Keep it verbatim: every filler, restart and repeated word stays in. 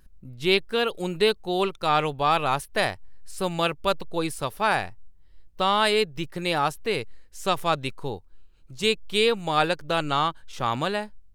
जेकर उं'दे कोल कारोबार आस्तै समर्पत कोई सफा ऐ, तां एह् दिक्खने आस्तै सफा दिक्खो जे केह् मालक दा नांऽ शामल ऐ।